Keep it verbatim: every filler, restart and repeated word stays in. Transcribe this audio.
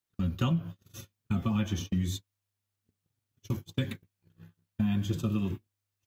kind of done, uh, but I just use a chopstick and just a little